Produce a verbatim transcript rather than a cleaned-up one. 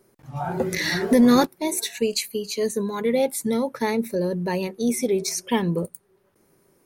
The Northwest Ridge features a moderate snow climb followed by an easy ridge scramble.